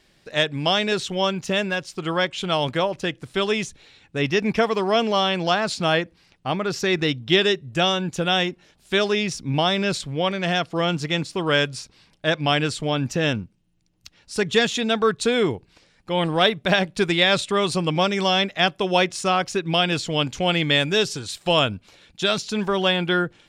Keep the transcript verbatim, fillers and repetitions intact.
At minus one ten, that's the direction I'll go. I'll take the Phillies. They didn't cover the run line last night. I'm going to say they get it done tonight. Phillies minus one and a half runs against the Reds at minus one ten. Suggestion number two, going right back to the Astros on the money line at the White Sox at minus one twenty. Man, this is fun. Justin Verlander,